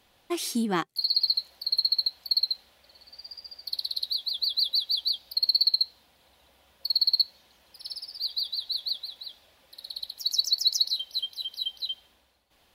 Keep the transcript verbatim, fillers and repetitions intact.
日は